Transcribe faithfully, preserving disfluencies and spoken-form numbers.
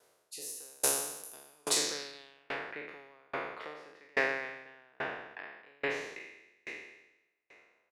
just uh, to bring people closer together.